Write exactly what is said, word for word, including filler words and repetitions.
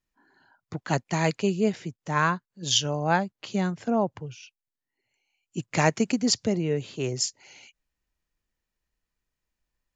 που κατάκαιγε φυτά, ζώα και ανθρώπους. Οι κάτοικοι της περιοχής